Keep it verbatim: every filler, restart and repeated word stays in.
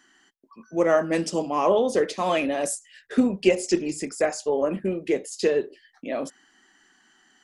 what our mental models are telling us who gets to be successful and who gets to, you know,